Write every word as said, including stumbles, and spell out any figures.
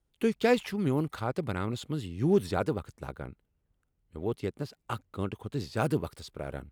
تُہۍ کیٛازِ چھِو میون کھاتہٕ بناونس منٛز یوٗت زیادٕ وقت لاگان؟ مےٚ ووت ییٚتنس اکھ گٲنٛٹہٕ کھۄتہٕ زیادٕ وقتس پراران!